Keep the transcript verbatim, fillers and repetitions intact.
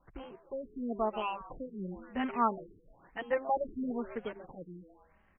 Be first and above all, clean, then honest, and then let us never forget the present.